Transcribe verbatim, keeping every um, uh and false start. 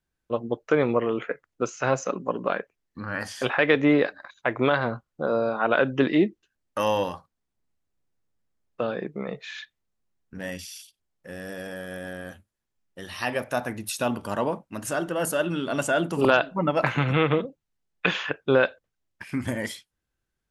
لخبطتني المرة اللي فاتت، بس هسأل برضه عادي. ماشي. الحاجة دي حجمها آه، على قد الإيد؟ اه. طيب ماشي. ماشي. أه... الحاجة بتاعتك دي بتشتغل بالكهرباء؟ ما انت سألت بقى سؤال من اللي انا سألته لا. فانا بقى. لا. ماشي.